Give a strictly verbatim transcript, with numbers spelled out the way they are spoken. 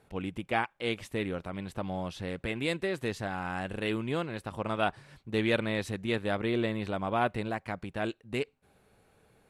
política exterior. También estamos eh, pendientes de esa reunión en esta jornada de viernes diez de abril en Islamabad, en la capital de